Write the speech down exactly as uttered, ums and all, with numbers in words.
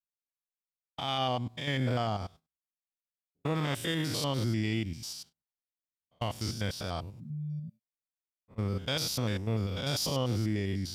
Um, and uh, one of my favorite songs of the eighties off this next album. One of the best, one of the best songs of the eighties.